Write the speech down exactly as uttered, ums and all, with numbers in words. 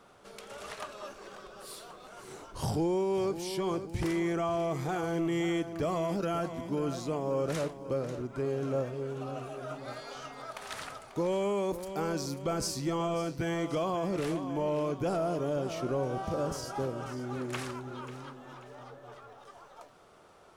خوب شد پیراهنی دارد گذارد بر دلم، گفت از بس یادگار مادرش را پس دهید.